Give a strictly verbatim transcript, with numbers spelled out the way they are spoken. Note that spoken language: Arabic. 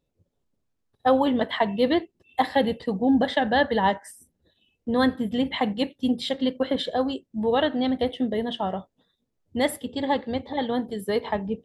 اول ما اتحجبت اخدت هجوم بشع بقى بالعكس. ان هو انت ليه اتحجبتي، انت شكلك وحش قوي، بمجرد ان هي ما كانتش مبينه شعرها. ناس كتير هاجمتها اللي هو انت ازاي اتحجبتي.